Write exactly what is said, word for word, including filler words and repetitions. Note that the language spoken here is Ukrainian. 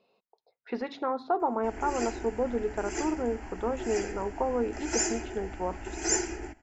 Фізична особа має право на свободу літературної, художньої, наукової і технічної творчості.